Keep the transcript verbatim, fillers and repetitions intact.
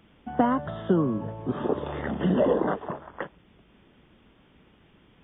Back soon.